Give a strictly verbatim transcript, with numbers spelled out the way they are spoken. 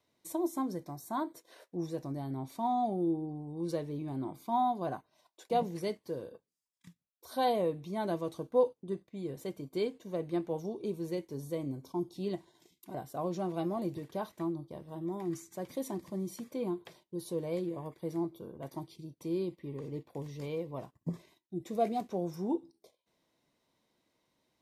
Hein, vous êtes enceinte, ou vous attendez un enfant, ou vous avez eu un enfant, voilà. En tout cas, vous êtes euh, très bien dans votre peau depuis euh, cet été, tout va bien pour vous et vous êtes zen, tranquille. Voilà, ça rejoint vraiment les deux cartes, hein, donc il y a vraiment une sacrée synchronicité. Hein. Le soleil représente la tranquillité et puis le, les projets, voilà. Donc tout va bien pour vous.